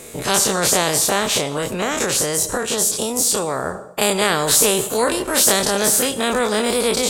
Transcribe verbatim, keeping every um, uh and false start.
and customer satisfaction with mattresses purchased in-store. And now, save forty percent on the Sleep Number limited edition